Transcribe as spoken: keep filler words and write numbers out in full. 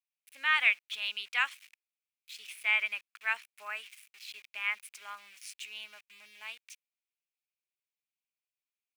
"What's the matter, Jamie Duff?" she said in a gruff voice as she advanced along the stream of moonlight.